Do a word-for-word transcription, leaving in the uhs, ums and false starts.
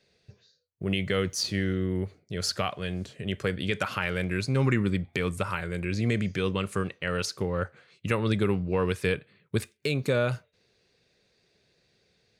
when you go to, you know, Scotland and you play, you get the Highlanders. Nobody really builds the Highlanders. You maybe build one for an era score. You don't really go to war with it. With Inca,